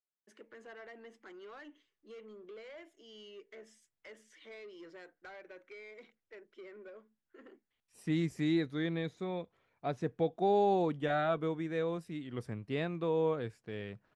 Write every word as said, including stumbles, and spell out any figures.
que pensar ahora en español y en inglés y es, es heavy, o sea, la verdad que te entiendo. Sí, sí, estoy en eso. Hace poco ya veo videos y, y los entiendo, este,